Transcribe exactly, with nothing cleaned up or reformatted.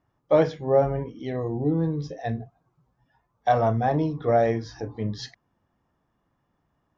Both Roman-era ruins and Alemanni graves have been discovered.